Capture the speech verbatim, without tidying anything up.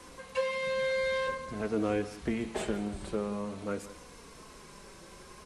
I had a nice beach and uh, nice